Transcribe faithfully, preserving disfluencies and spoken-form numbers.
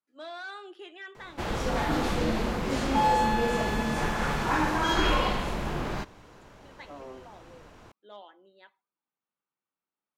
มึงคิดงานแต่งแต่งหล่อเลยหล่อเนี้ยบ